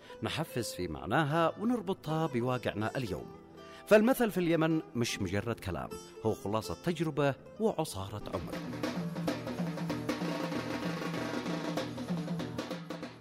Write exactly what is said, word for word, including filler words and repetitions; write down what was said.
نحفز في معناها ونربطها بواقعنا اليوم. فالمثل في اليمن مش مجرد كلام، هو خلاصة تجربة وعصارة عمر.